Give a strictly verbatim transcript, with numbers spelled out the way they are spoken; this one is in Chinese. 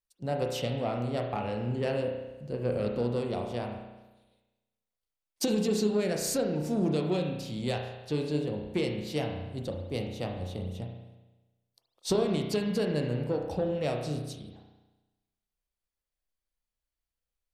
那个拳王一样，把人家的这个耳朵都咬下来。这个就是为了胜负的问题呀、啊，就是这种变相，一种变相的现象。所以你真正的能够空了自己，